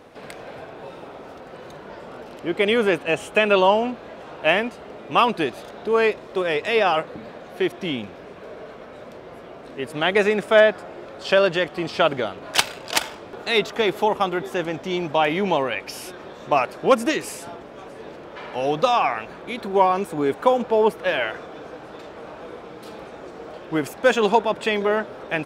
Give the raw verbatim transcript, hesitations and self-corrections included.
You can use it as standalone and mount it to a, to a A R fifteen. It's magazine fed, shell ejecting shotgun. H K four seventeen by Umarex. But what's this? Oh darn, it runs with composed air. With special hop-up chamber and